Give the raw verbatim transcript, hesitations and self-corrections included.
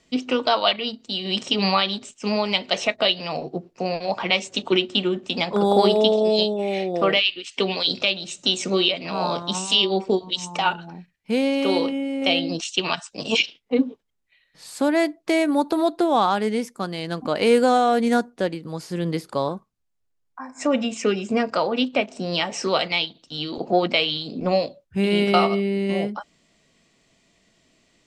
人が悪いっていう意見もありつつも、なんか社会の鬱憤を晴らしてくれてるって、なんか好意的に捉えおー。る人もいたりして、すごいあの、一世を風靡したああ。人を題へえ。にしてますね。それってもともとはあれですかね。なんか映画になったりもするんですか？あ、そうです、そうです。なんか、俺たちに明日はないっていう放題の映画へえ。もあ